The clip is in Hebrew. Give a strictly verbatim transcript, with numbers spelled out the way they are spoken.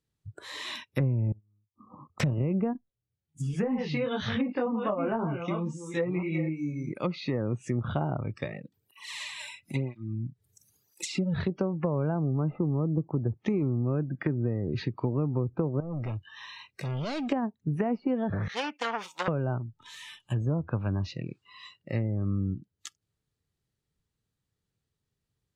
כרגע זה השיר הכי טוב בעולם, כי הוא עושה לי אושר ושמחה וכאלה. השיר הכי טוב בעולם הוא משהו מאוד נקודתי, מאוד כזה שקורה באותו רגע. כרגע זה השיר הכי טוב בעולם. אז זו הכוונה שלי.